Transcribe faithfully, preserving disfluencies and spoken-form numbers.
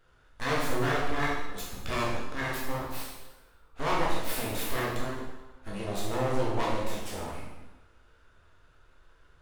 Alpha Nightmare was prepared with passports. Robert had faced Phantom, and he was more than willing to join.